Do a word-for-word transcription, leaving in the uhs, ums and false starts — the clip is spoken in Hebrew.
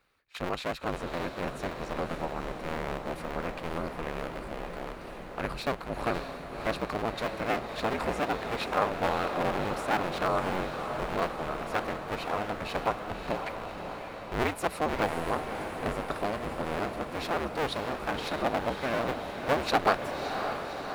שמה שיש כאן זה באמת לייצג בזמן דבורנית באופן מלא כאילו לא יכולים להיות אחרים. אני חושב כמוכם, יש מקומות שתראה, כשאני חוזר על כביש ארבע או אני נוסע לשם, אני לא יכולה, נסעתי על כביש ארבע בשבת בבוקר. מצפון דרומה, איזה תחרות יכולה להיות, ותשאל אותו, שאומר לך, שבע בבוקר, יום שבת.